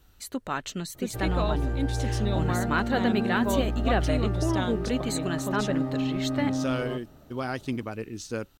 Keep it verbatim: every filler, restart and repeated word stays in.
pristupačnosti stanovanju. Ona smatra da migracija igra veliku ulogu u pritisku na stambeno tržište